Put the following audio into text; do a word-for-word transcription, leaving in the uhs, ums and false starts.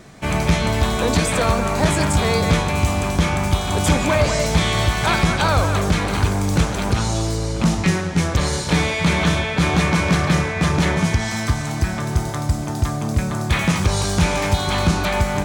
And just don't hesitate to wait. Uh-oh.